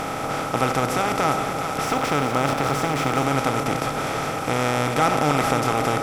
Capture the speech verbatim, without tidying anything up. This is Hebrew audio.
אבל אתה יוצר איתה סוג של מערכת יחסים שהיא לא באמת אמיתית. גם OnlyFans זה לא יותר